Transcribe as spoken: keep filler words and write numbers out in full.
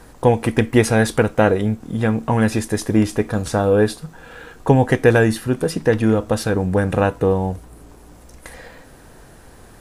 como que te empieza a despertar y, y aún así estés triste, cansado de esto, como que te la disfrutas y te ayuda a pasar un buen rato